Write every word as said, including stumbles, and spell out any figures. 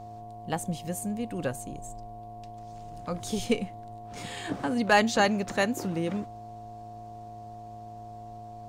Lass mich wissen, wie du das siehst. Okay. Also die beiden scheinen getrennt zu leben.